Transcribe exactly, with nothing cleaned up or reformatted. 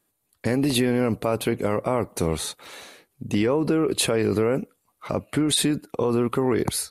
Andy Junior and Patrick are actors; the other children have pursued other careers.